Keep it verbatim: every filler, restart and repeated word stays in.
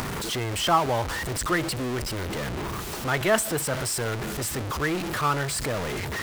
James Shotwell. It's great to be with you again. My guest this episode is the great Connor Skelly.